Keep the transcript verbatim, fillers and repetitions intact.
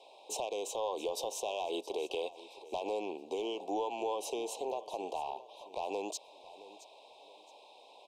살에서 여섯 살 아이들에게 나는 늘 무엇 무엇을 생각한다 라는